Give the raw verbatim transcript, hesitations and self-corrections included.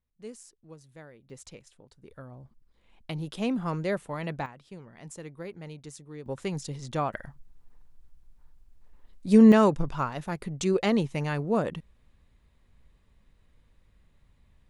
This was very distasteful to the Earl, and he came home therefore in a bad humour, and said a great many disagreeable things to his daughter. "You know, Papa, if I could do anything I would."